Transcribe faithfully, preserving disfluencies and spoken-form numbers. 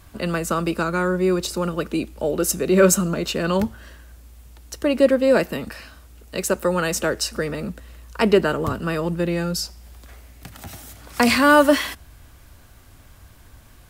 in my Zombie Gaga review, which is one of like the oldest videos on my channel. It's a pretty good review, I think. Except for when I start screaming. I did that a lot in my old videos. I have